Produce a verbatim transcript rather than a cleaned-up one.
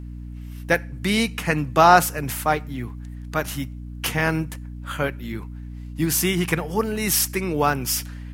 That bee can buzz and fight you, but he can't hurt you. You see, he can only sting once.